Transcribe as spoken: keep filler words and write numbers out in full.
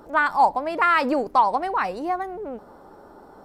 ลาออกก็ไม่ได้อยู่ต่อก็ไม่ไหวเฮียมัน